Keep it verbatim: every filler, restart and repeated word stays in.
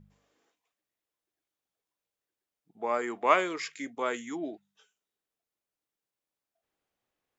Баю-баюшки, баю.